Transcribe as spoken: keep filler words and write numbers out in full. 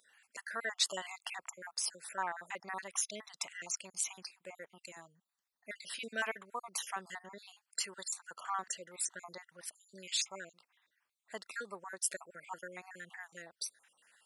The courage that had kept her up so far had not extended to asking Saint Hubert again, and a few muttered words from Henri, to which the Vicomte had responded with only a shrug, had killed the words that were hovering on her lips.